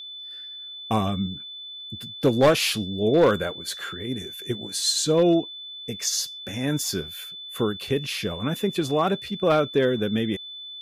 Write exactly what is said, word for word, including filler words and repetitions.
Um, th- the Lush lore that was creative, it was so expansive for a kid's show. And I think there's a lot of people out there that maybe